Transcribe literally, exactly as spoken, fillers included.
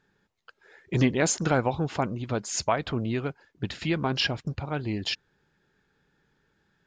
In den ersten drei Wochen fanden jeweils zwei Turniere mit vier Mannschaften parallel statt.